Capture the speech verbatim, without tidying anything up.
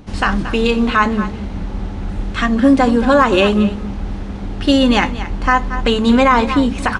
สามปีเองทันทันเพิ่งจะอายุเท่าไหร่เองพี่เนี่ยถ้าปีนี้ไม่ได้พี่สัก